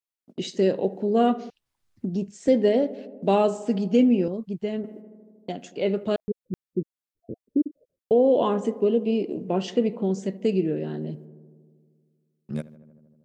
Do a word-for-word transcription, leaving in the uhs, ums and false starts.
işte okula gitse de bazısı gidemiyor. Gidem yani çünkü eve para o artık böyle bir başka bir konsepte giriyor yani.